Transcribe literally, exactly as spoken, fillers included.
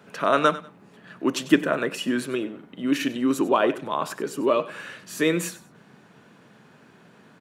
ton, určitě excuse me, you should use a white mask as well. Since